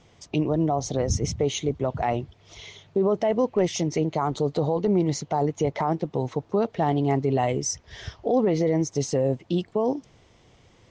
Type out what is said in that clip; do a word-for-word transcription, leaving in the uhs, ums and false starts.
in Oornelsrus, especially Block A. We will table questions in Council to hold the municipality accountable for poor planning and delays. All residents deserve equal,